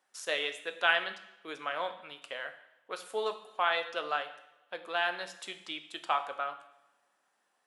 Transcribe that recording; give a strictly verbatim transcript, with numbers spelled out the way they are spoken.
says that Diamond, who is my only care, was full of quiet delight, a gladness too deep to talk about.